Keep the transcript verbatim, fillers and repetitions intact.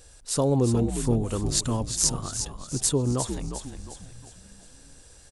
Solomon went forward on the starboard side, but saw nothing.